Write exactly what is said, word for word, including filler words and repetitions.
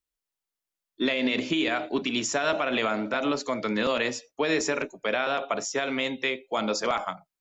La energía utilizada para levantar los contenedores puede ser recuperada parcialmente cuando se bajan.